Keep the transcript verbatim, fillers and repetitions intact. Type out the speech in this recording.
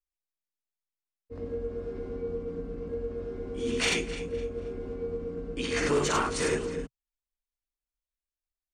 行け。行くのじゃゼロ。